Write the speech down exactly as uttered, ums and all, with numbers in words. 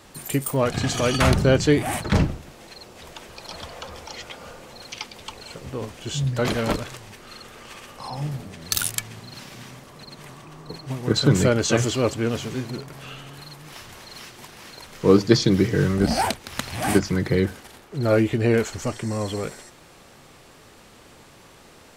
Keep quiet because it's like nine thirty. Shut the door. Just don't go out there. Oh. We'll turn the furnace off as well, to be honest with you. Well, this shouldn't be hearing this. It's in the cave. No, you can hear it from fucking miles away.